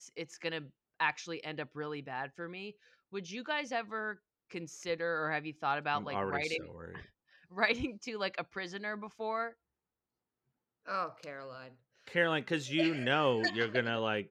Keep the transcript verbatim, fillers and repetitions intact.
it's going to actually end up really bad for me. Would you guys ever consider, or have you thought about I'm like writing, so writing to like a prisoner before? Oh, Caroline. Caroline, because you know you're going to like